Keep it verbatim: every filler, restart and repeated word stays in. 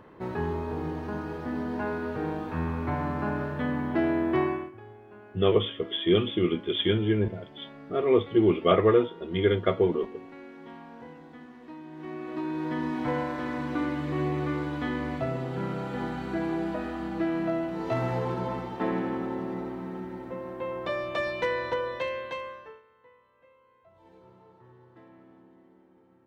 Noves faccions, civilitzacions i unitats. Ara les tribus bàrbares emigren cap a Europa.